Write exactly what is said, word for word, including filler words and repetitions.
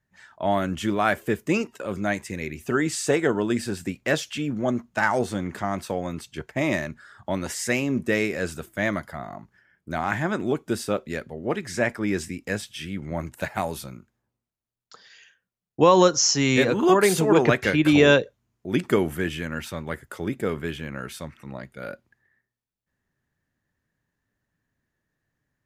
On July fifteenth of nineteen eighty-three, Sega releases the S G one thousand console in Japan on the same day as the Famicom. Now, I haven't looked this up yet, but what exactly is the S G one thousand? Well, let's see. It According to Wikipedia, like a ColecoVision or something, like a ColecoVision or something like that.